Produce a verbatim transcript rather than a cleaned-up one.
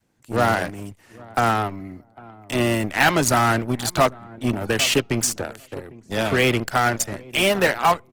You right. know what I mean? Um, and Amazon, we just talked, you know, they're shipping stuff, they're yeah. creating content, and they're out,